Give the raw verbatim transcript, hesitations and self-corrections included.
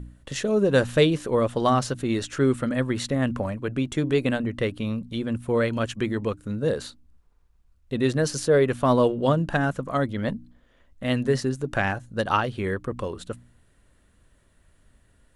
To show that a faith or a philosophy is true from every standpoint would be too big an undertaking even for a much bigger book than this. It is necessary to follow one path of argument, and this is the path that I here propose to follow.